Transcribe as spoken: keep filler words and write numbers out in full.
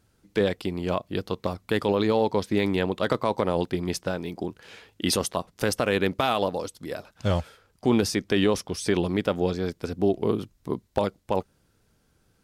tyyppejäkin ja, ja tota, keikolla oli okosti jengiä, mutta aika kaukana oltiin mistään niin kuin isosta festareiden päälavoista vielä. Joo. Kunnes sitten joskus silloin, mitä vuosia sitten se bu- pal- pal-